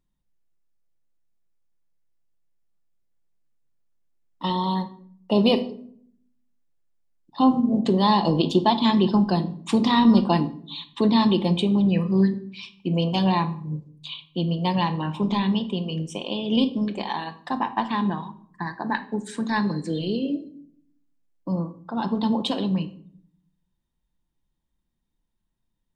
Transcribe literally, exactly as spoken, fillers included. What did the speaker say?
À, cái việc không, thực ra ở vị trí part time thì không cần, full time mới cần. Full time thì cần chuyên môn nhiều hơn. Thì mình đang làm thì mình đang làm mà full time ấy thì mình sẽ lead cả các bạn part time đó, à, các bạn full time ở dưới. Ừ, các bạn full time hỗ trợ cho mình.